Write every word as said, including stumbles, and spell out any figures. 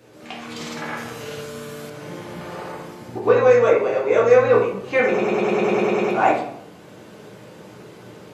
Wait, wait, wait, wait, wait, wait, wait, wait, hear me, right?